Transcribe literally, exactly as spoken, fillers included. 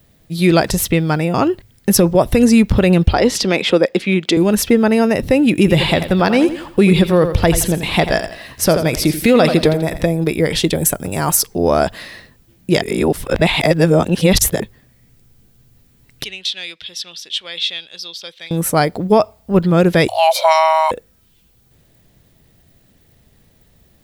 you like to spend money on. And so what things are you putting in place to make sure that if you do want to spend money on that thing, you either have the money or you have a replacement habit. So it makes you feel like you're doing that thing, but you're actually doing something else, or yeah, you're the habit of yesterday. Getting to know your personal situation is also things like what would motivate you to